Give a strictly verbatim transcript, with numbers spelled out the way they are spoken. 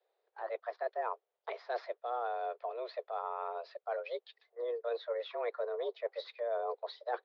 à des prestataires. Et ça, c'est pas, pour nous, c'est pas, c'est pas logique, ni une bonne solution économique, puisque on considère